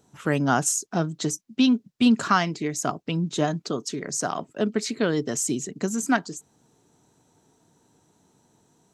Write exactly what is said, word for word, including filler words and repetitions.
offering us of just being being kind to yourself, being gentle to yourself, and particularly this season, because it's not just